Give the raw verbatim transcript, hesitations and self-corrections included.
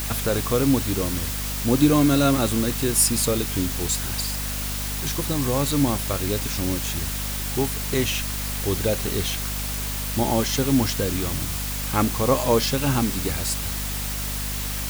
دفتر کار مدیر عامل. مدیر عاملم از اونایی که سی سال تو این پست هست. بهش گفتم راز موفقیت شما چیه؟ گفت عشق، قدرت عشق. ما عاشق مشتریامون، همکارا عاشق همدیگه هستن.